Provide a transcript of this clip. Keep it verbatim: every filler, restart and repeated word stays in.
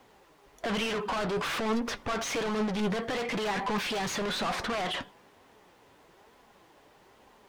Abrir o código-fonte pode ser uma medida para criar confiança no software.